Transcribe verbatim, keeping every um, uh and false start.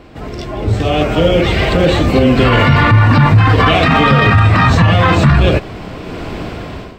Side judge, Chris Glendale. The back judge, Silas Fifth.